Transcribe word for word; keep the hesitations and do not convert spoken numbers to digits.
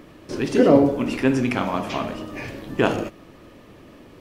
Richtig? Genau. Und ich grinse in die Kamera und freue mich. Ja.